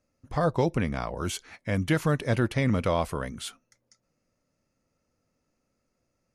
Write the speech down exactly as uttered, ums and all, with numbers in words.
park opening hours, and different entertainment offerings.